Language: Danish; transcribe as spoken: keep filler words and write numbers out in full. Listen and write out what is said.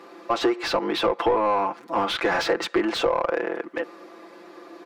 også ikke, som vi så prøver at, at skal have sat i spil. Så, øh, men